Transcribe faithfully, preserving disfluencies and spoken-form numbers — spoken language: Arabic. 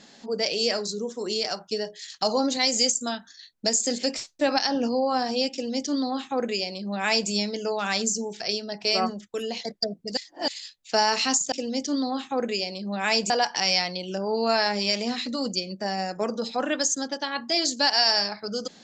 هو ده ايه او ظروفه ايه او كده، او هو مش عايز يسمع. بس الفكرة بقى اللي هو هي كلمته ان هو حر، يعني هو عادي يعمل اللي هو عايزه في اي مكان صح. وفي كل حتة وكده. فحاسة كلمته ان هو حر، يعني هو عادي. لا يعني اللي هو هي ليها حدود، يعني انت برضو حر بس ما تتعداش بقى حدود.